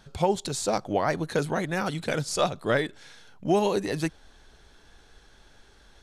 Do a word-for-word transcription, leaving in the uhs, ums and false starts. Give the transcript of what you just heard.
supposed to suck. Why? Because right now you kind of suck, right? Well, it's like